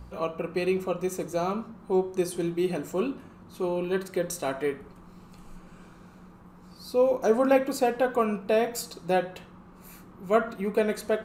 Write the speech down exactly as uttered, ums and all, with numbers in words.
or preparing for this exam. Hope this will be helpful. So let's get started. So I would like to set a context that what you can expect